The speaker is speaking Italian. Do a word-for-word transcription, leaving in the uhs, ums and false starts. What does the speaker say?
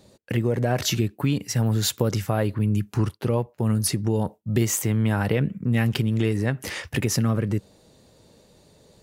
ricordarci che qui siamo su Spotify, quindi purtroppo non si può bestemmiare neanche in inglese, perché sennò avrei detto